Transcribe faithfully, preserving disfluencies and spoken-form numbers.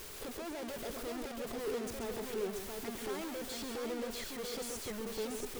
Suppose I get acquainted with her in spite of you, and find that she very much wishes to be bent